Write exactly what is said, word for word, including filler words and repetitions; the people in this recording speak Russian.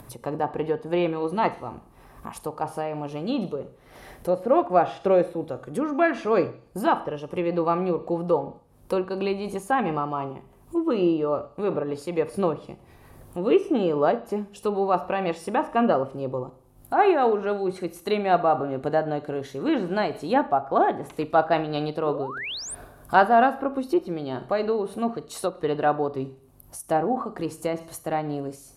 когда придет время узнать вам. А что касаемо женитьбы, то срок ваш трое суток дюж большой. Завтра же приведу вам Нюрку в дом. Только глядите сами, маманя, вы ее выбрали себе в снохи. Вы с ней ладьте, чтобы у вас промеж себя скандалов не было. А я уживусь хоть с тремя бабами под одной крышей. Вы же знаете, я покладистый, пока меня не трогают. А за раз пропустите меня, пойду усну хоть часок перед работой». Старуха, крестясь, посторонилась.